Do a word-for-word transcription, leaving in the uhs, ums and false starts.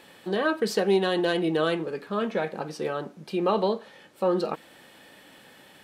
Now for seventy-nine ninety-nine with a contract, obviously on T-Mobile, phones are